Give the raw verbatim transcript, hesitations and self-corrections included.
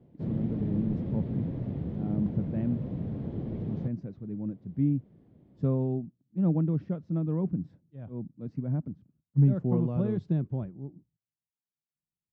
um, for them. It makes no sense. That's where they want it to be. So, you know, one door shuts, another opens. Yeah. So let's see what happens. I mean, Derek, for from a, a player of standpoint,